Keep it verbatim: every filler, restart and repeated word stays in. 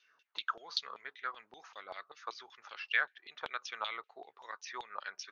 Die großen und mittleren Buchverlage versuchen verstärkt, internationale Kooperationen einzugehen.